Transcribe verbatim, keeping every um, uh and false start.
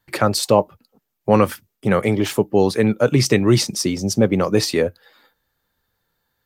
You can't stop one of, you know, English football's, in at least in recent seasons, maybe not this year,